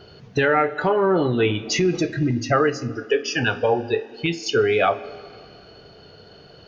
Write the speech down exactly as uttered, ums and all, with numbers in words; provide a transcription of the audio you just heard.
There are currently two documentaries in production about the history of